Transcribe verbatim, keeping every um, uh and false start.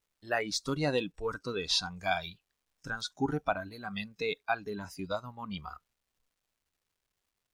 La historia del puerto de Shanghái transcurre paralelamente al de la ciudad homónima.